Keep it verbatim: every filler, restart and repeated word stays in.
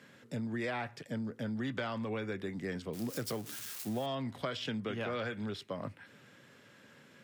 and react and and rebound the way they did in Gainesville? It's a long question, but yeah. Go ahead and respond.